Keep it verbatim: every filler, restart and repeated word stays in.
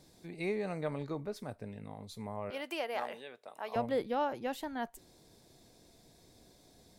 Det är ju en gammal gubbe som heter Ninon som har... Är det det det är? Ja, jag, jag, jag känner att